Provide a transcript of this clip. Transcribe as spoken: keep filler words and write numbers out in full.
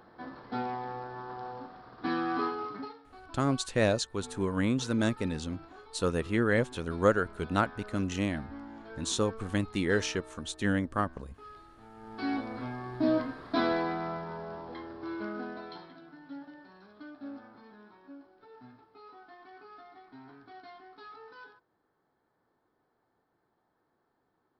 Tom's task was to arrange the mechanism so that hereafter the rudder could not become jammed, and so prevent the airship from steering properly.